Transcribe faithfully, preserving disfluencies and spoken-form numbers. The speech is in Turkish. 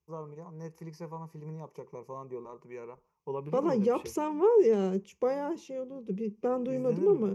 almayacağım. Netflix'e falan filmini yapacaklar falan diyorlardı bir ara. Olabilir mi Valla öyle bir şey? yapsam var ya bayağı şey olurdu. Bir, ben duymadım İzlenir mi? ama